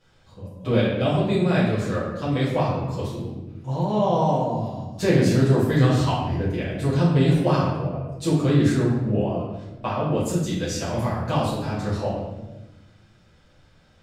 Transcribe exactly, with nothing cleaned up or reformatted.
对，然后另外就是它没画过克苏鲁。哦，这个其实就是非常好的一个点，就是他没画过，就可以是我把我自己的想法告诉他之后，